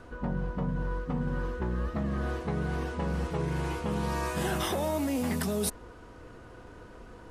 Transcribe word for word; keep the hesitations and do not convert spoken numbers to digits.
Hold me close.